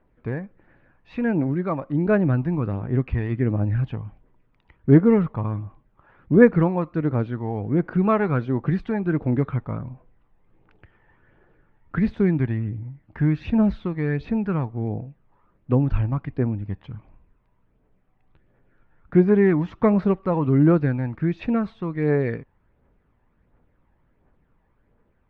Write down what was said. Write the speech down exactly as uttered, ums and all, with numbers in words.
때 신은 우리가 인간이 만든 거다 이렇게 얘기를 많이 하죠. 왜 그럴까? 왜 그런 것들을 가지고, 왜 그 말을 가지고 그리스도인들을 공격할까요? 그리스도인들이 그 신화 속의 신들하고 너무 닮았기 때문이겠죠. 그들이 우스꽝스럽다고 놀려대는 그 신화 속의